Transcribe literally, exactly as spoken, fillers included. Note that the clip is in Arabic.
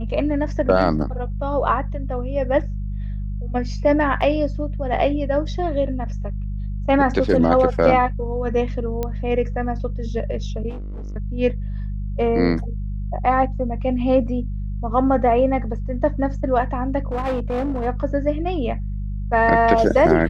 يعني كأن نفسك دي فعلا. خرجتها وقعدت انت وهي بس، ومش سامع اي صوت ولا اي دوشة غير نفسك. سامع صوت اتفق معاك الهوا فعلا. بتاعك وهو داخل وهو خارج، سامع صوت الج... الشهيق والزفير. آه، امم. قاعد في مكان هادي، مغمض عينك، بس انت في نفس الوقت عندك وعي تام ويقظة ذهنية. اتفق فده معاك.